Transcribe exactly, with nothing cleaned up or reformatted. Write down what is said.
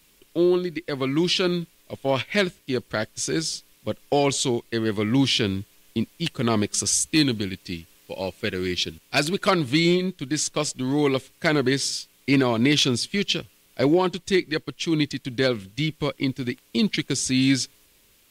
only the evolution of our healthcare practices, but also a revolution in economic sustainability for our federation. As we convene to discuss the role of cannabis in our nation's future, I want to take the opportunity to delve deeper into the intricacies